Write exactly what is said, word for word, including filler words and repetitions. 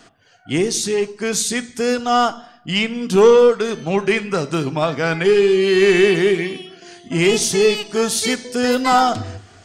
இயேசுக்கு சித்துனா இன்றோடு முடிந்தது மகனே, இயேசுக்கு சித்துனா